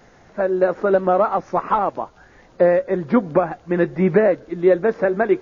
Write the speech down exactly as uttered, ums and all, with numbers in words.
فلما رأى الصحابة الجبة من الديباج اللي يلبسها الملك